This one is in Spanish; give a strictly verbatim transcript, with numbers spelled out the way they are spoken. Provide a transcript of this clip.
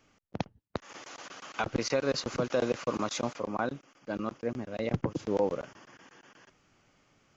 A pesar de su falta de formación formal, ganó tres medallas por su obra.